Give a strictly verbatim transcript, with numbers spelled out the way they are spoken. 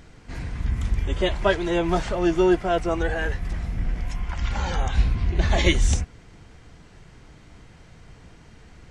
They can't fight when they have all these lily pads on their head. Ah, nice.